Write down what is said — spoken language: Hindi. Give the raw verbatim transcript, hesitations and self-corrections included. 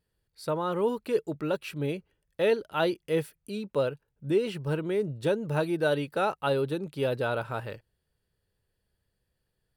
समारोह के उपलक्ष्य में एलआईएफ़ई पर देश भर में जन भागीदारी का आयोजन किया जा रहा है।